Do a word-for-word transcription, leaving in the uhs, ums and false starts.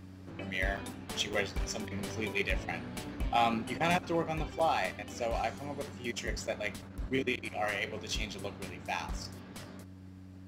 Premiere. She wears something completely different. Um, you kind of have to work on the fly, and so I've come up with a few tricks that like really are able to change the look really fast.